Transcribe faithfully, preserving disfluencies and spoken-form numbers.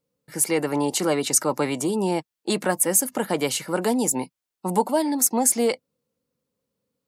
исследований человеческого поведения и процессов, проходящих в организме. В буквальном смысле